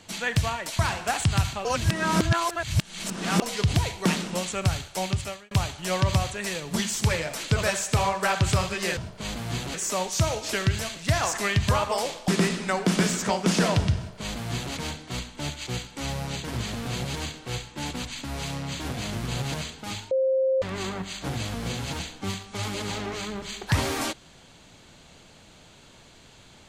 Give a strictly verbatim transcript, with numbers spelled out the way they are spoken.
They bite. Right. That's not polite. Now you're quite right. Well, tonight on the Terry Mike, you're about to hear. We swear the best star rappers of the year. So, so, cheerio, yell, scream, bravo. You didn't know this is called the show.